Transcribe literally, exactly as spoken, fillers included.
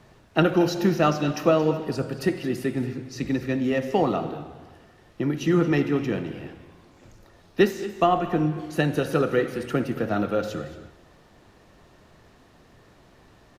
And of course, two thousand twelve is a particularly significant year for London, in which you have made your journey here. This Barbican Centre celebrates its twenty-fifth anniversary.